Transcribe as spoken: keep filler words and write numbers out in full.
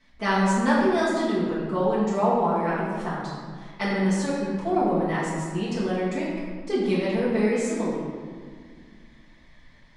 There was nothing else to do but go and draw water out of the fountain, and when a certain poor woman asks thee to let her drink, to give it her very civilly.